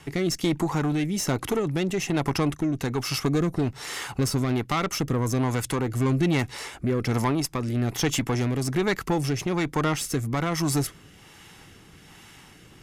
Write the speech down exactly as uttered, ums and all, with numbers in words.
Amerykański Pucharu Davisa, który odbędzie się na początku lutego przyszłego roku. Losowanie par przeprowadzono we wtorek w Londynie. Biało-czerwoni spadli na trzeci poziom rozgrywek po wrześniowej porażce w barażu ze